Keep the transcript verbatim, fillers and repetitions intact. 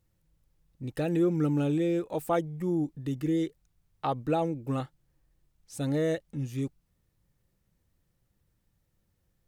Nikan yo mla-mlale ofaju degree ablam guna sange nzue